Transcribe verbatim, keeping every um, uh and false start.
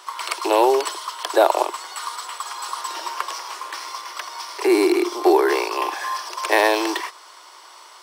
No, that one. Eh, boring. And